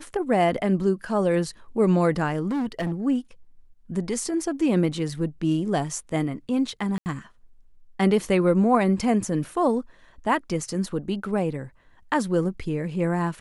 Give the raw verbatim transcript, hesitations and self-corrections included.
If the red and blue colors were more dilute and weak, the distance of the images would be less than an inch and a half. And if they were more intense and full, that distance would be greater, as will appear hereafter.